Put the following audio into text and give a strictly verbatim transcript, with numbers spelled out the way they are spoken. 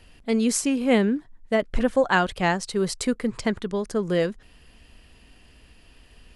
And you see him, that pitiful outcast who is too contemptible to live,